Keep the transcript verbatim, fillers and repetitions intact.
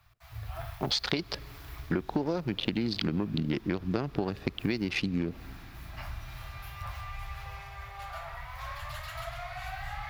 En street, le coureur utilise le mobilier urbain pour effectuer des figures.